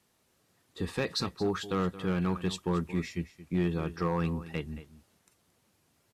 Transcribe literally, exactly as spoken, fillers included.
To fix a poster to a notice board you should use a drawing pin.